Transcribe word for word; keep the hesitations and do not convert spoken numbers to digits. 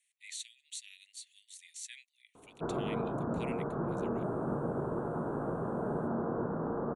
A solemn silence holds the assembly for the time of the Puranic Hazara.